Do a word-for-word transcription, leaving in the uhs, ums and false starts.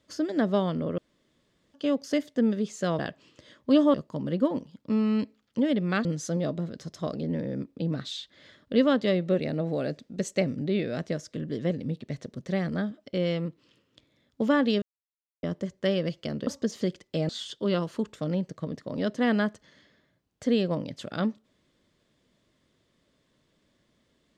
också mina vanor. Jag kan också efter med vissa av det här. Och jag, har, jag kommer igång. Mm, nu är det mars som jag behöver ta tag i nu i mars. Och det var att jag i början av året bestämde ju att jag skulle bli väldigt mycket bättre på att träna. Eh, och varje vecka att detta är veckan. Det är specifikt en och jag har fortfarande inte kommit igång. Jag har tränat tre gånger tror jag.